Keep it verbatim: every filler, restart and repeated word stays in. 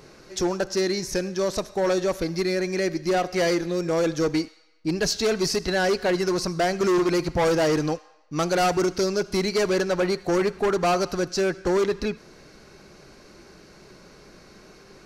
Choondacherry saint Joseph college of എഞ്ചിനീയറിംഗിലെ വിദ്യാർത്ഥിയായിരുന്നു Noel Joby. Industrial വിസിറ്റിനായി കഴിഞ്ഞ ദിവസം ബാംഗ്ലൂരുവിലേക്ക് പോയതായിരുന്നു. മംഗലാപുരത്ത് നിന്ന് തിരികെ വരുന്ന വഴി കോഴിക്കോട് ഭാഗത്ത് വെച്ച് ടോയ്ലറ്റിൽ